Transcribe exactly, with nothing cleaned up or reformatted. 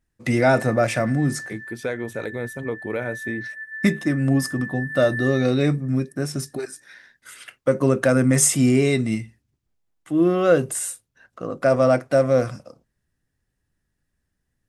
Pirata, baixar música. E que você consegue com essas loucuras assim. E tem música no computador, eu lembro muito dessas coisas. Pra colocar no M S N. Putz, colocava lá que tava.